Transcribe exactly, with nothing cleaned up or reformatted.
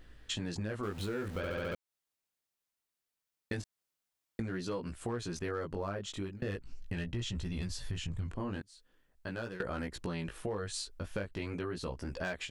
is never observed by in the resultant forces, they are obliged to admit, in addition to the insufficient components, another unexplained force affecting the resultant action.